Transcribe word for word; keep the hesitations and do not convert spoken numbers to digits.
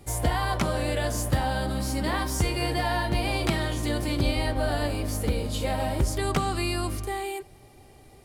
С тобой расстанусь навсегда, меня ждет и небо, и встреча, и с любовью в тайне.